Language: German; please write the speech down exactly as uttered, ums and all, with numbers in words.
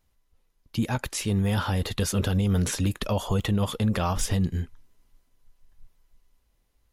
Die Aktienmehrheit des Unternehmens liegt auch heute noch in Grafs Händen.